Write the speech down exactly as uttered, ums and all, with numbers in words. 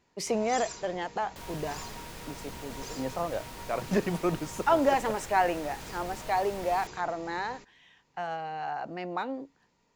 Pusingnya ternyata udah di situ gitu. Nyesal nggak karena jadi produser? Oh enggak, sama sekali enggak. Sama sekali enggak, karena uh, memang